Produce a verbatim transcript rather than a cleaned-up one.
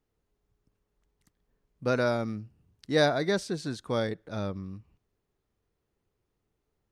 But um, yeah, I guess this is quite um